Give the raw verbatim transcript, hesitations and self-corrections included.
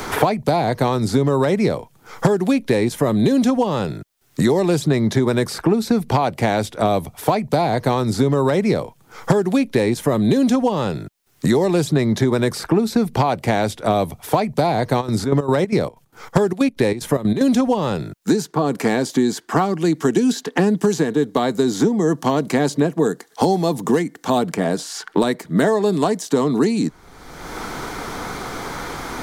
Fight Back on Zoomer Radio. Heard weekdays from noon to one. You're listening to an exclusive podcast of Fight Back on Zoomer Radio. Heard weekdays from noon to one. You're listening to an exclusive podcast of Fight Back on Zoomer Radio. Heard weekdays from noon to one. This podcast is proudly produced and presented by the Zoomer Podcast Network, home of great podcasts like Marilyn Lightstone Reed.